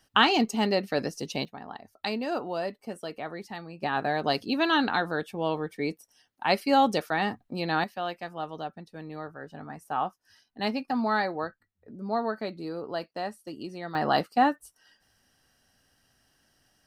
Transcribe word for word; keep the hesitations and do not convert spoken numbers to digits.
I intended for this to change my life. I knew it would, because like every time we gather, like even on our virtual retreats, I feel different. You know, I feel like I've leveled up into a newer version of myself. And I think the more I work, the more work I do like this, the easier my life gets.